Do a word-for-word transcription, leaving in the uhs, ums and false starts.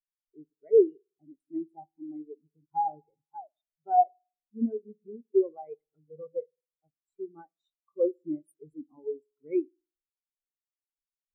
is great, and it's nice to have somebody that you can hug and touch. But, you know, you do feel like a little bit of too much closeness isn't always great.